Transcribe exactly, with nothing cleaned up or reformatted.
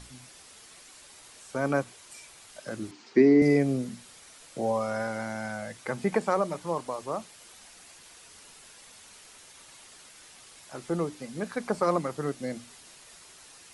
سنة ألفين وكان في كأس عالم ألفين وأربعة صح؟ ألفين واثنين. مين خد كأس عالم ألفين واثنين؟